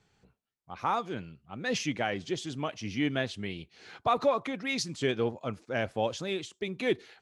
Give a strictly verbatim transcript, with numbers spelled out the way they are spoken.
I haven't. I miss you guys just as much as you miss me. But I've got a good reason to it, though, unfortunately. It's been good.